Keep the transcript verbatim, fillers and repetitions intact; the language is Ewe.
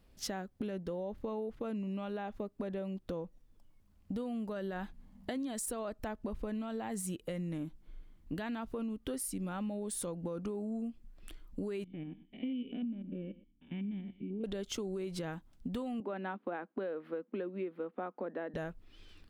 tsa kple dɔwɔƒewo ƒe nunɔla ƒe kpeɖeŋutɔ. Do ŋgɔ la, enye sewɔtakpeƒenɔla zi ene. Ghana ƒe nuto si me amewo sɔgbɔ ɖo wu wɛdza eye eme be ana si woɖe tso wɛdza do ŋgɔ na ƒe akpe eve kple wuieve ƒe akɔdada.